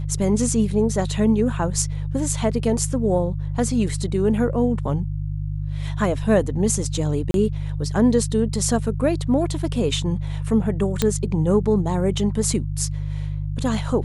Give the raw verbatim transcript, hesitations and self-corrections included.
spends his evenings at her new house with his head against the wall, as he used to do in her old one. I have heard that Missus Jellyby was understood to suffer great mortification from her daughter's ignoble marriage and pursuits, but I hope